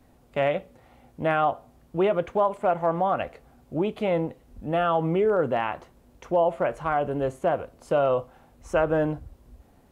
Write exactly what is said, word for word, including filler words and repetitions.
Okay? Now, we have a twelfth fret harmonic. We can now mirror that twelve frets higher than this seven. So seven,